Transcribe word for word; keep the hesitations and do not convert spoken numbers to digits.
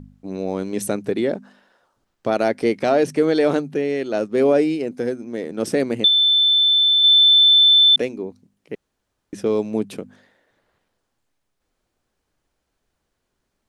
como en mi estantería, para que cada vez que me levante las veo ahí, entonces, me, no sé, me gen- tengo, que hizo mucho.